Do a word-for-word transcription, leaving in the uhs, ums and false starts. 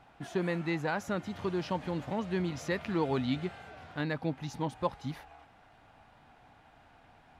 Semaine des As, un titre de champion de France deux mille sept, l'Euroleague, un accomplissement sportif.